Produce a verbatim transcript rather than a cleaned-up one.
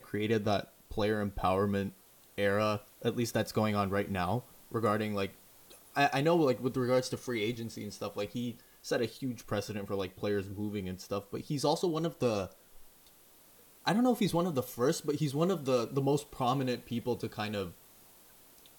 created that player empowerment era, at least that's going on right now, regarding like, I, I know like with regards to free agency and stuff, like he set a huge precedent for like players moving and stuff, but he's also one of the, I don't know if he's one of the first, but he's one of the, the most prominent people to kind of